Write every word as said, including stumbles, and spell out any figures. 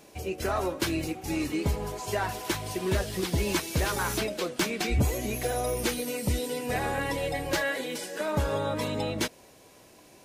Ikaw ang pinipilit sa simula't huli ng aking pag-ibig. Ikaw ang binibining na ninanais ko.